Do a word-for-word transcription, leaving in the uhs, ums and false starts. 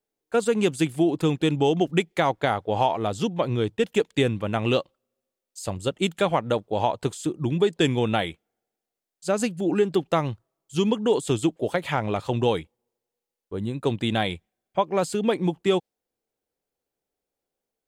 Các doanh nghiệp dịch vụ thường tuyên bố mục đích cao cả của họ là giúp mọi người tiết kiệm tiền và năng lượng. Song rất ít các hoạt động của họ thực sự đúng với tuyên ngôn này. Giá dịch vụ liên tục tăng, dù mức độ sử dụng của khách hàng là không đổi. Với những công ty này, hoặc là sứ mệnh mục tiêu